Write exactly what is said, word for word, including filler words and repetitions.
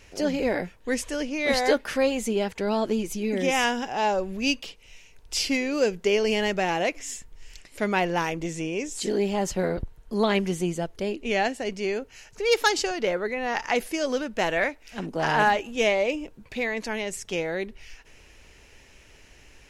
Still here. We're still here. We're still crazy after all these years. Yeah, uh, week two of daily antibiotics for my Lyme disease. Julie has her Lyme disease update. Yes, I do. It's going to be a fun show today. We're going to, I feel a little bit better. I'm glad. Uh, yay. Parents aren't as scared.